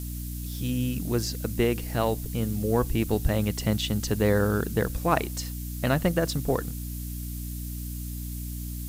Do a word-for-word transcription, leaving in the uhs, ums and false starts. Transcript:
he was a big help in more people paying attention to their their plight. And I think that's important.